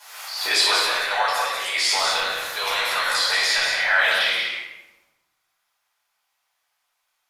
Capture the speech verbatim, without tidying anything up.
is within North and East London, building from the Space and Air Energy